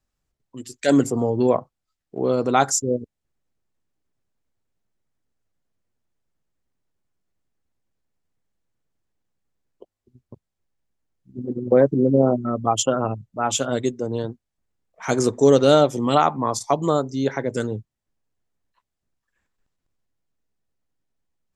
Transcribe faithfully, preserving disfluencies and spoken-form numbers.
وتكمل في الموضوع. وبالعكس. من الهوايات اللي انا بعشقها بعشقها جدا يعني. حجز الكوره ده في الملعب مع اصحابنا دي حاجه تانية.